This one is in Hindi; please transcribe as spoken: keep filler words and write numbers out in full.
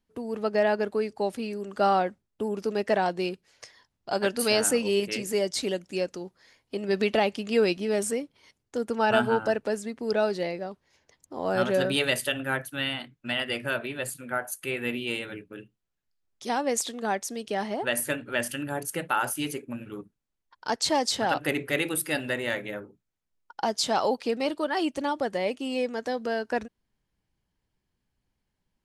टूर वगैरह, अगर कोई कॉफी उनका टूर तुम्हें करा दे, अगर तुम्हें अच्छा। ऐसे ये ओके। चीज़ें अच्छी लगती है तो इनमें भी ट्रैकिंग ही होएगी वैसे, तो तुम्हारा हाँ वो हाँ। पर्पस भी पूरा हो जाएगा। हाँ और मतलब अ, ये वेस्टर्न घाट्स में मैंने देखा अभी, वेस्टर्न घाट्स के इधर ही है ये बिल्कुल। क्या वेस्टर्न घाट्स में क्या है? वेस्टर्न वेस्टर्न घाट्स के पास ही है चिकमंगलूर। अच्छा अच्छा। मतलब करीब करीब उसके अंदर ही आ गया वो। अच्छा ओके, मेरे को ना इतना पता है कि ये मतलब अ, कर